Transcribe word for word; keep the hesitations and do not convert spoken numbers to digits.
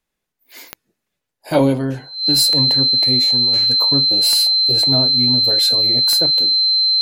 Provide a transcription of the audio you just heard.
However, this interpretation of the corpus is not universally accepted.